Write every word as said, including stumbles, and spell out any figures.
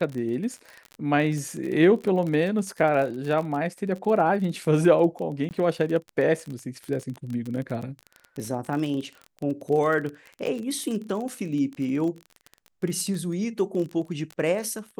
deles, mas eu, pelo menos, cara, jamais teria coragem de fazer algo com alguém que eu acharia péssimo se fizessem comigo, né, cara? Exatamente, concordo. É isso então, Felipe. Eu preciso ir, tô com um pouco de pressa. Foi